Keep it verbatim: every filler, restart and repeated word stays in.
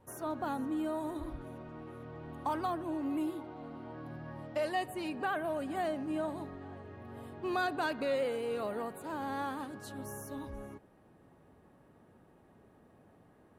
sọ́ba mi o ọlọ́run mi elétí ìgbàrò òye mi o má gbàgbé ọ̀rọ̀ tá a jọ sọ.